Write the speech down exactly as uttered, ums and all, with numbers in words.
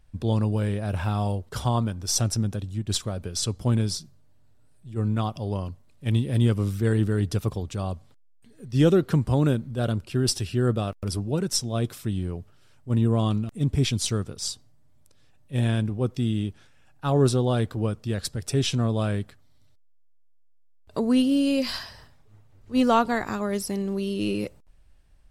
blown away at how common the sentiment that you describe is. So point is, you're not alone, and you, and you have a very, very difficult job. The other component that I'm curious to hear about is what it's like for you when you're on inpatient service, and what the hours are like, what the expectation are like. We we log our hours, and we